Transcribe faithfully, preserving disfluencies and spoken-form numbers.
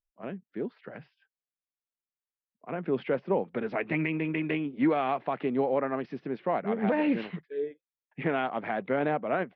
I don't feel stressed. I don't feel stressed at all. But it's like, ding, ding, ding, ding, ding. You are fucking, your autonomic system is fried. I've had right. fatigue. You know, I've had burnout, but I don't